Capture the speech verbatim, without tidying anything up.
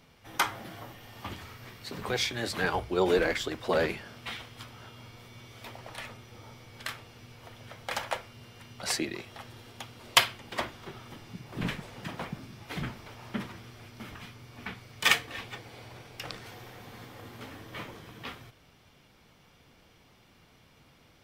So the question is now, will it actually play a C D?